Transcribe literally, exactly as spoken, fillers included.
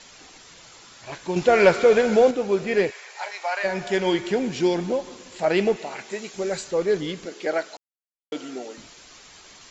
Raccontare la storia del mondo vuol dire arrivare anche a noi, che un giorno faremo parte di quella storia lì, perché racconta di noi.